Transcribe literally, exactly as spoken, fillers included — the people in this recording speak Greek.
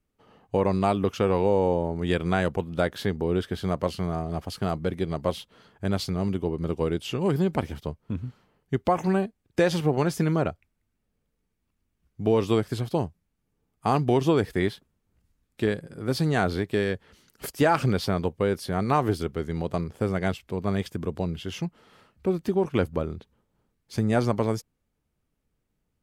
ο Ρονάλντο, ξέρω εγώ, γερνάει, οπότε εντάξει, μπορείς και εσύ να πας να, να φας και ένα μπέργκερ, να πας ένα σινεμά με, με το κορίτσι σου. Όχι, δεν υπάρχει αυτό. Mm-hmm. Υπάρχουν τέσσερις προπονήσεις την ημέρα. Μπορείς να το δεχτείς αυτό? Αν μπορείς να το δεχτείς και δεν σε νοιάζει και φτιάχνεσαι, να το πω έτσι, ανάβεις ρε παιδί μου όταν θες να κάνεις, όταν έχεις την προπόνησή σου, τότε τι work-life balance? Σε νοιάζει να πας να δεις